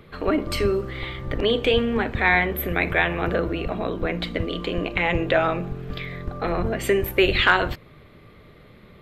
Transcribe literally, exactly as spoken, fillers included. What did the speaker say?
Went to the meeting. My parents and my grandmother, we all went to the meeting, and um, uh, since they have